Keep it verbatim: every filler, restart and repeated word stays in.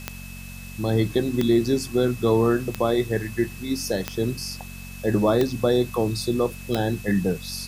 Mahican villages were governed by hereditary sachems, advised by a council of clan elders.